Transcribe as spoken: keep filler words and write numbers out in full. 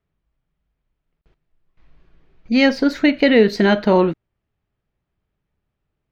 Jesus skickade ut sina tolv